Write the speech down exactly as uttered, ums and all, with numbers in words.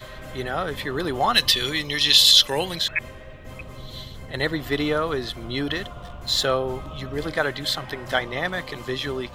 you know, if you really wanted to, and you're just scrolling, and every video is muted, so you really got to do something dynamic and visually